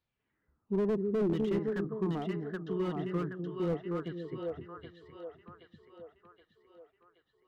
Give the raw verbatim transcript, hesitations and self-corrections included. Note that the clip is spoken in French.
Il est le frère de Jeffrey Bruma, joueur du Bolton F C.